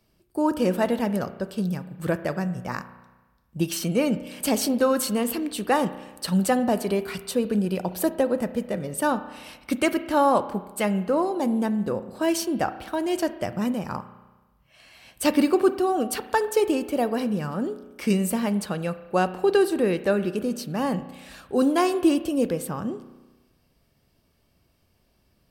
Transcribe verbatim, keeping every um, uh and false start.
고 대화를 하면 어떻겠냐고 물었다고 합니다. 닉시는 자신도 지난 삼 주간 정장 바지를 갖춰 입은 일이 없었다고 답했다면서 그때부터 복장도 만남도 훨씬 더 편해졌다고 하네요. 자, 그리고 보통 첫 번째 데이트라고 하면 근사한 저녁과 포도주를 떠올리게 되지만 온라인 데이팅 앱에선